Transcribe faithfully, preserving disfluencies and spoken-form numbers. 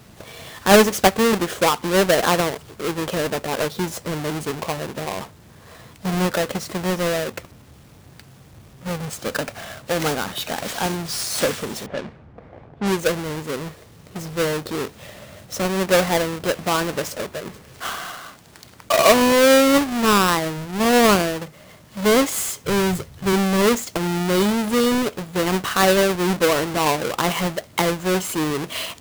I was expecting him to be floppier, but I don't even care about that. Like, he's an amazing quality doll. And look, like, his fingers are, like, realistic. Like, oh my gosh, guys, I'm so pleased with him. He's amazing. He's very cute. So I'm going to go ahead and get Barnabas open. Oh my lord. This is the most amazing Vampire Reborn doll I have ever seen.